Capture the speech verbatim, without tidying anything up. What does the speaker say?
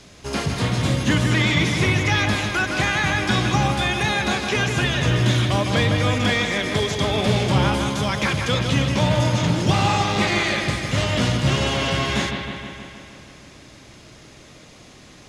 You see, she's got the kind of loving and a kissing, I make a man go stone wild, so I got to keep on walking.